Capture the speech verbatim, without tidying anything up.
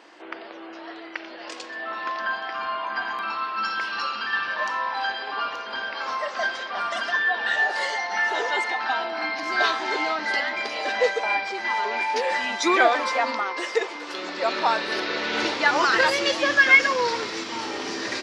Giuro che ti ammazzo. Ti ammazzo.